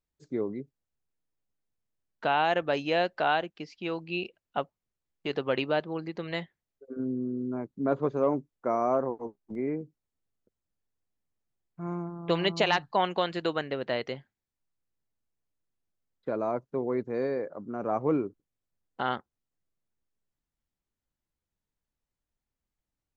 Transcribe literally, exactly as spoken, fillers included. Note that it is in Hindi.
किसकी होगी? कार भैया, कार किसकी होगी? अब ये तो बड़ी बात बोल दी तुमने। हम्म, मैं मैं सोच रहा हूँ कार होगी। तुमने हाँ। चालाक कौन कौन से दो बंदे बताए थे? चालाक तो वही थे, अपना राहुल। हाँ।